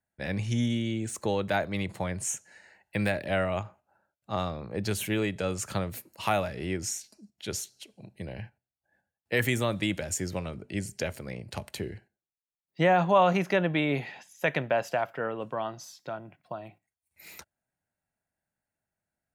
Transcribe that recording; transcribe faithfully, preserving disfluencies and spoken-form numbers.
and he scored that many points in that era. Um, it just really does kind of highlight he is just, you know, if he's not the best, he's one of the, he's definitely top two. Yeah, well, he's going to be second best after LeBron's done playing.